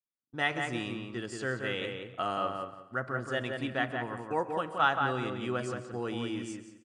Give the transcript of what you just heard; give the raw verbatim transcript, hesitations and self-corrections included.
magazine did a survey of representing feedback from over four point five million U S employees